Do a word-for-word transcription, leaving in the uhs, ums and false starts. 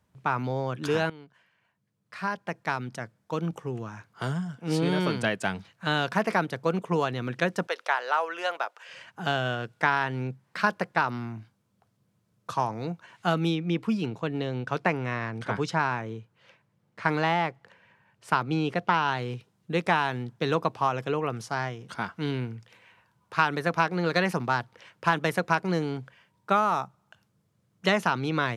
ปราโมชเรื่องฆาตกรรมจากก้นครัวชื่อน่าสนใจจังฆาตกรรมจากก้นครัวเนี่ยมันก็จะเป็นการเล่าเรื่องแบบการฆาตกรรมของเอ่อมีมีผู้หญิงคนนึงเขาแต่งงานกับผู้ชายครั้งแรกสามีก็ตายด้วยการเป็นโรคกระเพาะแล้วก็โรคลำไส้อืมผ่านไปสักพักนึงแล้วก็ได้สมบัติผ่านไปสักพักนึงก็ได้สามีใหม่